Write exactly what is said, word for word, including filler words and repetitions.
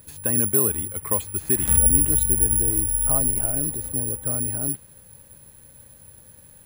sustainability across the city. I'm interested in these tiny homes, the smaller tiny homes.